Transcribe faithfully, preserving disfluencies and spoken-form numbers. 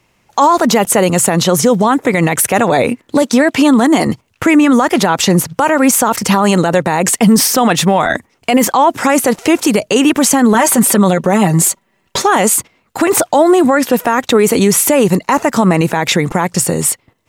All the jet-setting essentials you'll want for your next getaway, like European linen, premium luggage options, buttery soft Italian leather bags, and so much more. And is all priced at fifty to eighty percent less than similar brands. Plus, Quince only works with factories that use safe and ethical manufacturing practices.